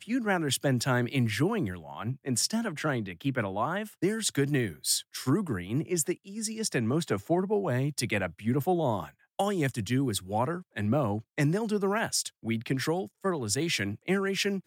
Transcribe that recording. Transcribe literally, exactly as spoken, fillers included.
If you'd rather spend time enjoying your lawn instead of trying to keep it alive, there's good news. TruGreen is the easiest and most affordable way to get a beautiful lawn. All you have to do is water and mow, and they'll do the rest. Weed control, fertilization, aeration,